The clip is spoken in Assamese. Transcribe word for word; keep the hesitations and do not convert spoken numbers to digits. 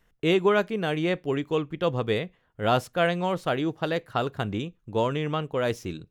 এইগৰাকী নাৰীয়ে পৰিকল্পিতভাৱে ৰাজকাৰেঙৰ চাৰিওফালে খাল খান্দি গড় নিৰ্মাণ কৰাইছিল